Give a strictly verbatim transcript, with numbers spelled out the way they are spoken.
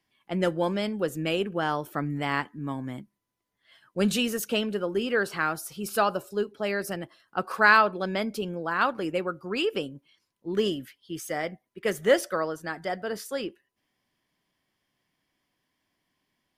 And the woman was made well from that moment. When Jesus came to the leader's house, he saw the flute players and a crowd lamenting loudly. They were grieving. "Leave," he said, "because this girl is not dead but asleep."